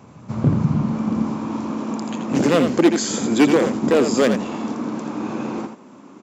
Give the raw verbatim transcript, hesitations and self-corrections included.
Гран-прикс дзюдо Казань.